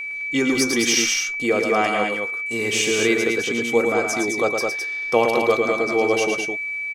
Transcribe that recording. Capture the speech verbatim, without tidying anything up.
illusztris kiadványok és részletes információkat tartogatnak az olvasók.